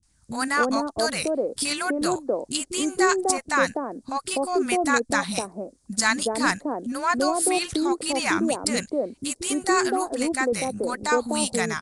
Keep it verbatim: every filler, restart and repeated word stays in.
ᱚᱱᱟ ᱚᱠᱛᱚ ᱨᱮ ᱠᱷᱮᱞᱳᱰ ᱫᱚ ᱤᱛᱤᱧ ᱫᱟᱜ ᱪᱮᱛᱟᱱ ᱦᱚᱠᱤ ᱠᱚ ᱢᱮᱛᱟᱜ ᱛᱟᱦᱮᱸᱫ᱾ ᱡᱟᱹᱱᱤᱡ ᱠᱷᱟᱱ ᱱᱚᱣᱟ ᱫᱚ ᱯᱷᱤᱞᱰ ᱦᱚᱠᱤ ᱨᱮᱭᱟᱜ ᱢᱤᱫᱴᱟᱝ ᱤᱛᱤᱧ ᱫᱟᱜ ᱨᱩᱯ ᱞᱮᱠᱟᱛᱮ ᱜᱚᱴᱟ ᱦᱩᱭ ᱟᱠᱟᱱᱟ᱾